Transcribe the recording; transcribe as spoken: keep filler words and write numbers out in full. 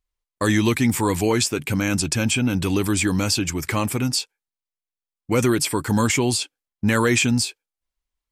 Are you looking for a voice that commands attention and delivers your message with confidence? Whether it's for commercials, narrations,